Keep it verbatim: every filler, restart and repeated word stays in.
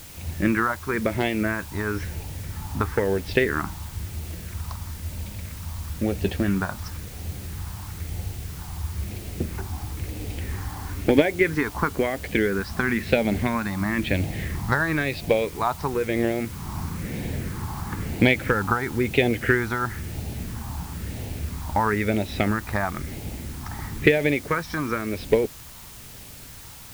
And directly behind that is the forward stateroom with the twin beds. Well, that gives you a quick walkthrough of this thirty-seven Holiday Mansion. Very nice boat, lots of living room. Make for a great weekend cruiser or even a summer cabin. If you have any questions on this boat,